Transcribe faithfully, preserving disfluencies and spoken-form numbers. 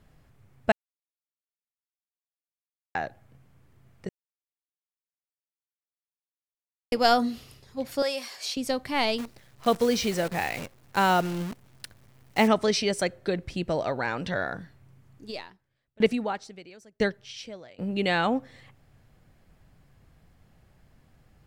But well, hopefully she's okay. Hopefully she's okay. Um, and hopefully she has like good people around her. Yeah. But if you watch the videos, like they're chilling, you know?